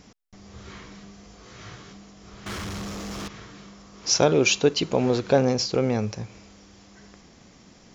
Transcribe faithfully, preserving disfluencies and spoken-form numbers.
салют что типа музыкальные инструменты